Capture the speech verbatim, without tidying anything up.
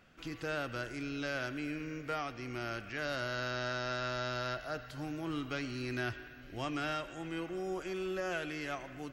الكتاب إلا من بعد ما جاءتهم البينة وما أمروا إلا ليعبدوا